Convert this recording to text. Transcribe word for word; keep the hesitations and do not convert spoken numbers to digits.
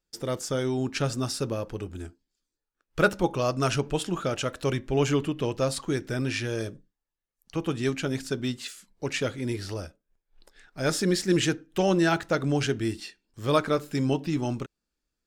strácajú čas na seba a podobne. Predpoklad nášho poslucháča, ktorý položil túto otázku, je ten, že toto dievča nechce byť v očiach iných zlé. A ja si myslím, že to nejak tak môže byť. Veľakrát tým motívom